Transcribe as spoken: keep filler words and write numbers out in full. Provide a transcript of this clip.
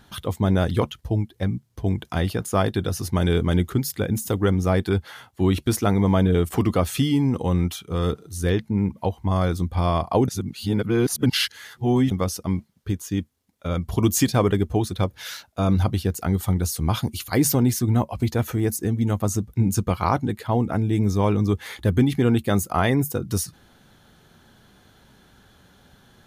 auf meiner j punkt m punkt eichert Seite. Das ist meine meine Künstler-Instagram-Seite, wo ich bislang immer meine Fotografien und äh, selten auch mal so ein paar Audios was am P C äh, produziert habe oder gepostet habe, ähm, habe ich jetzt angefangen, das zu machen. Ich weiß noch nicht so genau, ob ich dafür jetzt irgendwie noch was einen separaten Account anlegen soll und so. Da bin ich mir noch nicht ganz eins. Das